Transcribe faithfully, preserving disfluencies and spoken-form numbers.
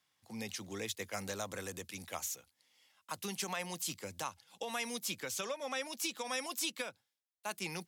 cum ne ciugulește candelabrele de prin casă. Atunci o maimuțică, da, o maimuțică, să luăm o maimuțică, o maimuțică! Tati, nu